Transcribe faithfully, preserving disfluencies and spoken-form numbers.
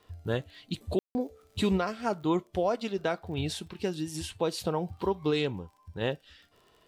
né? E como que o narrador pode lidar com isso, porque às vezes isso pode se tornar um problema, né?